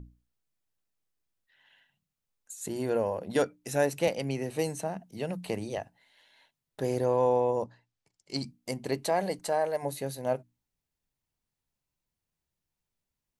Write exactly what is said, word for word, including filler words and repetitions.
Sí, bro. Yo, ¿sabes qué? En mi defensa, yo no quería, pero y entre echarle, echarle, emocionar.